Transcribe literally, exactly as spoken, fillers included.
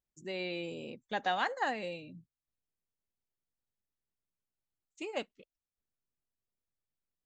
de plata banda, de, sí, de,